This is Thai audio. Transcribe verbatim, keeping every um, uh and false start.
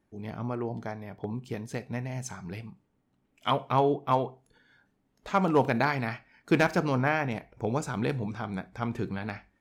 เนี่ยเอามารวมกันเนี่ยผมเขียนเสร็จแน่ๆสามเล่มเอาเอาเอาถ้ามันรวมกันได้นะคือนับจำนวนหน้าเนี่ยผมว่าสามเล่มผมทำนะทำถึงแล้วนะ